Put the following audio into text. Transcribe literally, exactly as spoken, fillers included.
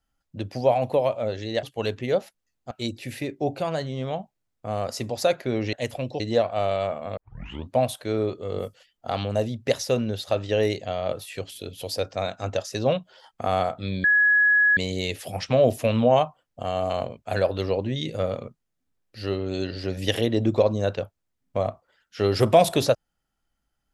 de pouvoir encore, heu, j'allais dire pour les playoffs et tu fais aucun alignement. Heu, c'est pour ça que j'ai être en cours, c'est-à-dire, heu heu, je pense que, heu, à mon avis, personne ne sera viré, heu, sur ce sur cette in intersaison. Heu, m mais franchement, au fond de moi, heu, à l'heure d'aujourd'hui, heu, je je virerai les deux coordinateurs. Voilà. Je je pense que ça